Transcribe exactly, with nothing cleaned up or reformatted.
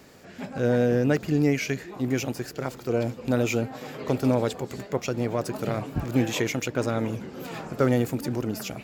e, najpilniejszych i bieżących spraw, które należy kontynuować po poprzedniej władzy, która w dniu dzisiejszym przekazała mi pełnienie funkcji burmistrza.